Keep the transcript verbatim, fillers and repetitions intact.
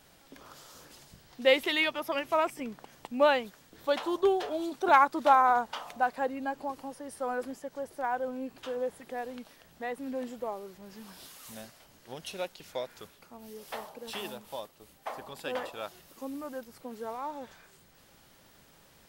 Daí você liga pra sua mãe e fala assim: mãe, foi tudo um trato da, da Karina com a Conceição. Elas me sequestraram e eles querem dez milhões de dólares, imagina. Né? Vamos tirar aqui foto. Calma aí, eu tô gravando. Tira a foto. Você consegue eu, tirar? Quando meu dedo descongelar...